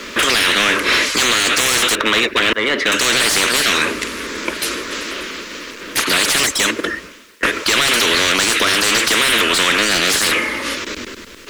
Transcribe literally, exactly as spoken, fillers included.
thuốc lào thôi. Nhưng mà tôi thực mấy bạn đấy ở trường tôi cái này dẹp hết rồi. Đấy chắc là kiếm kiếm ăn đủ rồi, mấy cái quán đấy nó kiếm ăn đủ rồi nên là nó dẹp.